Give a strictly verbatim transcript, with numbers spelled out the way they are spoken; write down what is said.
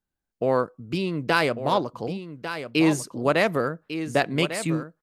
or being diabolical, or being diabolical is whatever is that makes whatever you